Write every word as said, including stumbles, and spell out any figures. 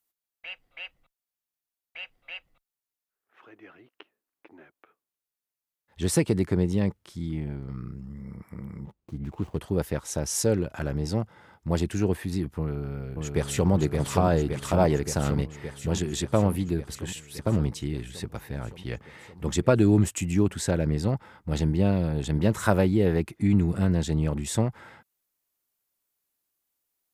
Frédéric Knepp. Je sais qu'il y a des comédiens qui, euh, qui du coup se retrouvent à faire ça seuls à la maison. Moi, j'ai toujours refusé. Euh, je perds sûrement des contrats et du travail avec ça, hein, mais moi, je j'ai pas envie de, parce que je- c'est pas mon métier, je sais pas faire. Et puis, euh, donc, j'ai pas de home studio, tout ça à la maison. Moi, j'aime bien, j'aime bien travailler avec une ou un ingénieur du son.